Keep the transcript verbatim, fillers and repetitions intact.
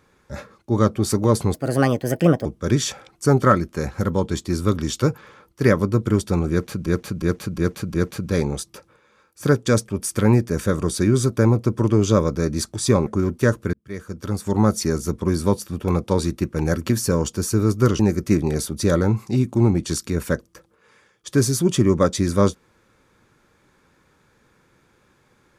когато съгласно споразумението за климата от Париж, централите, работещи с въглища, трябва да преустановят диет, диет, диет, диет дейност. Сред част от страните в Евросъюза темата продължава да е дискусион. Кои от тях предприеха трансформация за производството на този тип енергия, все още се въздържа негативния социален и икономически ефект. Ще се случи ли обаче изваждане